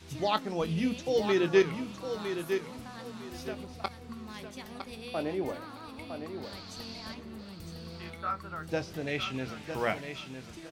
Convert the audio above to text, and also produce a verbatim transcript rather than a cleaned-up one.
blocking what you told me to do. You told me to do. Step aside. Fun anyway. Fun anyway. Destination isn't correct.